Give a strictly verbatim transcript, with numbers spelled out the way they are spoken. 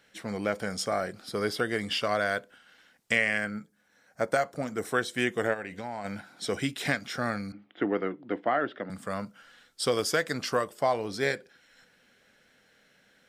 from the left-hand side. So they start getting shot at, and at that point, the first vehicle had already gone, so he can't turn to where the, the fire is coming from. So the second truck follows it.